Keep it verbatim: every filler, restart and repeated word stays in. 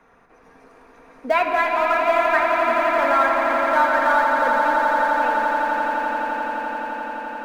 That guy over there might drink a lot, talk a lot, but